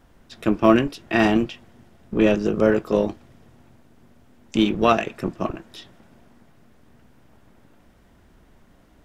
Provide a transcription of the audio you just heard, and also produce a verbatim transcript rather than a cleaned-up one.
component, and we have the vertical V Y component.